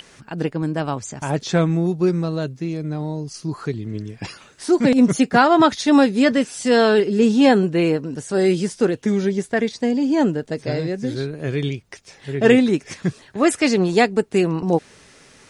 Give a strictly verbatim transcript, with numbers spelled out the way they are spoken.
адрэкамендаваўся. А чаму вы, маладыя, наогул слухалі мяне? Слухай, ім цікава, магчыма, ведаць легенды сваёй гісторыі. Ты ўжо гістарычная легенда такая, ведаеш? Рэлікт. Рэлікт. Вось скажы мне, як бы ты мог